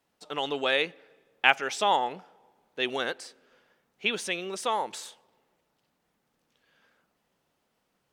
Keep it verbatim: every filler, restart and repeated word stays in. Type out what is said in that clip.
And on the way, after a song, they went, he was singing the Psalms.